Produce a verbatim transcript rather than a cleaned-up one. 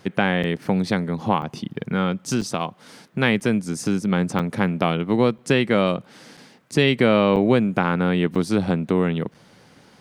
带风向跟话题的。那至少那一阵子是蛮常看到的。不过这个这个问答呢，也不是很多人有。